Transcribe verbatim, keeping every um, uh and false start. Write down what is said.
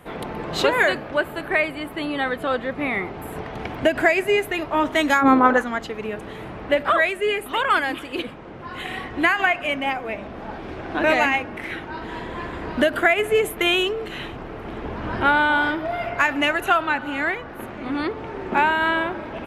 Sure. What's the, what's the craziest thing you never told your parents? The craziest thing, oh thank God my mom doesn't watch your videos. The craziest oh, hold thing, on auntie. Not like in that way. Okay. But like, the craziest thing uh, I've never told my parents. Mm-hmm. Uh,